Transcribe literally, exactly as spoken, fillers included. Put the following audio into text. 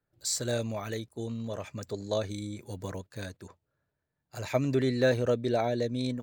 Assalamualaikum warahmatullahi wabarakatuh. Alhamdulillahi rabbil alamin,